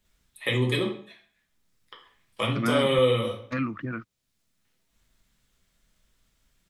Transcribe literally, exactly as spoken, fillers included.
حلو كده. فانت تمام. حلو كده.